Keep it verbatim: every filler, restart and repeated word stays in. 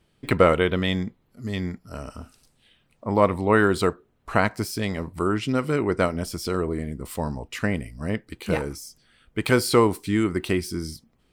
Think about it. I mean, I mean, uh, a lot of lawyers are practicing a version of it without necessarily any of the formal training, right? Because yeah. because so few of the cases